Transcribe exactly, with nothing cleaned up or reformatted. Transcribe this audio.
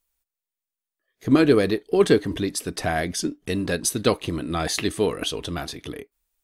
Komodo Edit auto-completes the tags and indents the document nicely for us automatically.